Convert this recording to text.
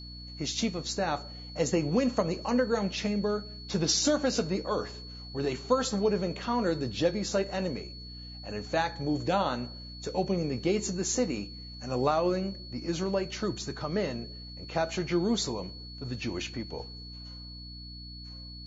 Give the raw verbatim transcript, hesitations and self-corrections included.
his chief of staff, as they went from the underground chamber to the surface of the earth, where they first would have encountered the Jebusite enemy, and in fact moved on to opening the gates of the city and allowing the Israelite troops to come in and capture Jerusalem for the Jewish people.